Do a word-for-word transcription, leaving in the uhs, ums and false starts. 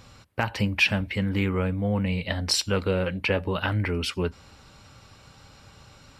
Batting champion Leroy Morney and slugger Jabbo Andrews were